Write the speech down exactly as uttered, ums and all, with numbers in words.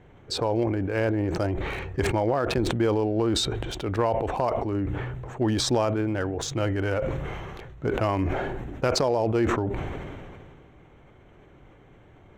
So I won't need to add anything. If my wire tends to be a little loose, just a drop of hot glue before you slide it in there will snug it up. But um, that's all I'll do for